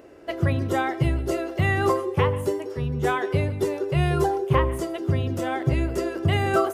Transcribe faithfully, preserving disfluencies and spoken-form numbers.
The cream jar, ooh, ooh, ooh. Cats in the cream jar, ooh, ooh, ooh. Cats in the cream jar, ooh, ooh, ooh.